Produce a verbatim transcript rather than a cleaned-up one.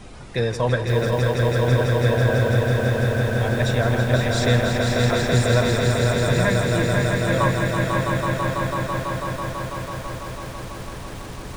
كده صوابع زي ده صوابع زي ده ماشي عامل في الشارع الزلمه دي حاجه